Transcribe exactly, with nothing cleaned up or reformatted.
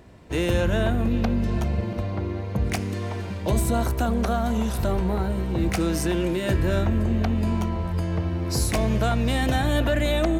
Дерем Озақтанға ұйықтамай көз ілмедім, сонда мені біреу